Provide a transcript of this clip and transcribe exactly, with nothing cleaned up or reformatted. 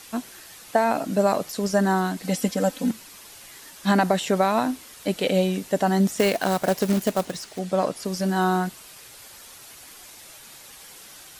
ta byla odsouzena k deseti letům. Hana Bašová, a ká a teta Nancy a pracovnice paprsku, byla odsouzena